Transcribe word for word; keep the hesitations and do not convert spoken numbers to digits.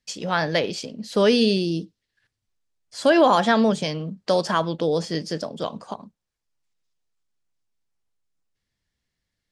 喜欢的类型，所以，所以我好像目前都差不多是这种状况。